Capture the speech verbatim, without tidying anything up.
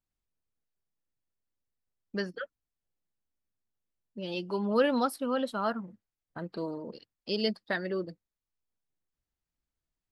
بالظبط. يعني الجمهور المصري هو اللي شهرهم. انتوا ايه اللي انتوا بتعملوه ده؟